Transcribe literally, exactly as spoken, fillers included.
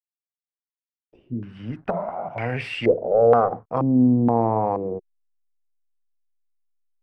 体大还是小？嗯。